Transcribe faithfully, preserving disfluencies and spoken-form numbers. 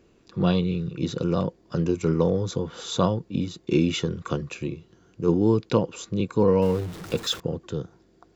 mining is allowed under the laws of Southeast Asian country the world's top nickel ore exporter